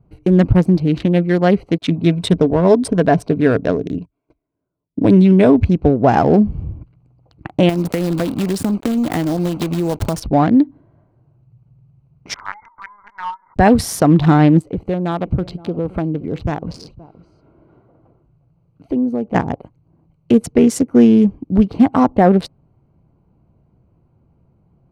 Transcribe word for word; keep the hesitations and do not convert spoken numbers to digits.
in the presentation of your life that you give to the world to the best of your ability. When you know people well, and they invite you to something and only give you a plus one, spouse sometimes if they're not a particular friend of your spouse. Things like that. It's basically, we can't opt out of